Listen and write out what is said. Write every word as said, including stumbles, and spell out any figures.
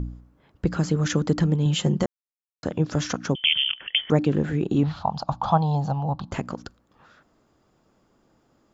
because it will show determination that the infrastructural regulatory forms of cronyism will be tackled.